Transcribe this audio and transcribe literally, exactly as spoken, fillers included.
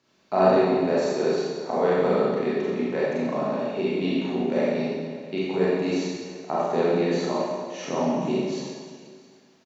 Other investors however appear to be betting on A heavy pullback in equities after years of strong gains